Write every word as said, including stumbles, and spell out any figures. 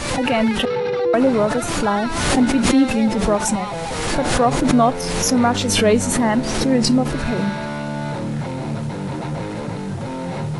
Again, Charlie Rogers fly and beat deeply into Brock's neck, but Brock did not so much as raise his hand to rid him of the pain.